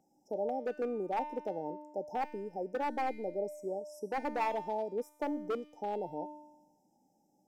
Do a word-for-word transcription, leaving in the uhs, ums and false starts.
शरणागतिं निराकृतवान्। तथापि हैदराबाद् नगरस्य सुबहदारः रुस्तम् दिल् खानः